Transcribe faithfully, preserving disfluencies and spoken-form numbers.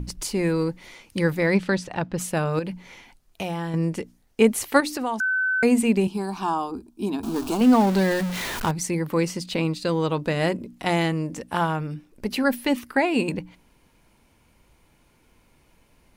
to your very first episode. And it's, first of all, crazy to hear how, you know, you're getting older. Obviously, your voice has changed a little bit. And, um, but you're a fifth grade.